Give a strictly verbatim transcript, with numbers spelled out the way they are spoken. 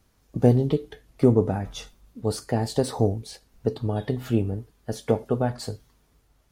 Benedict Cumberbatch was cast as Holmes, with Martin Freeman as Doctor Watson.